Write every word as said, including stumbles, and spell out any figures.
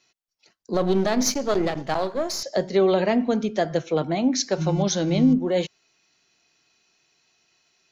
L'abundància del llac d'algues atreu la gran quantitat de flamencs que famosament voregen.